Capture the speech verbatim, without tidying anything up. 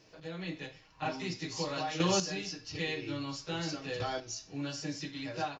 veramente artisti coraggiosi che nonostante una sensibilità